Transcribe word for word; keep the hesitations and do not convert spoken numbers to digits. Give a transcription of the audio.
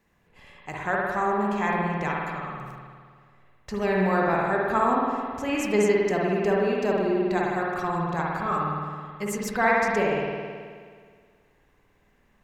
at harp column academy dot com. To learn more about HarpColumn, please visit w w w dot harp column dot com and subscribe today.